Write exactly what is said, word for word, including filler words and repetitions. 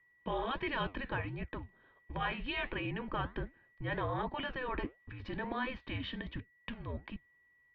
പാതിരാത്രി കഴിഞ്ഞിട്ടും വൈകിയ ട്രെയിനും കാത്ത് ഞാൻ ആകുലതയോടെ വിജനമായ സ്റ്റേഷന് ചുറ്റും നോക്കി.